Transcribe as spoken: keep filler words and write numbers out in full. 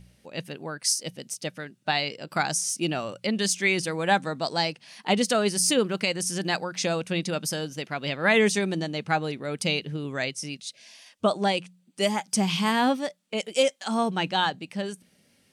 if it works, if it's different by across, you know, industries or whatever. But like, I just always assumed, okay, this is a network show with twenty-two episodes. They probably have a writer's room and then they probably rotate who writes each. But like that to have it, it oh my God, because